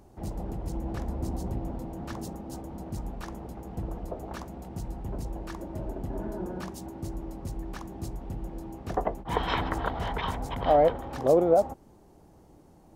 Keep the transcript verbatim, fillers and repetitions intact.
All right, load it up.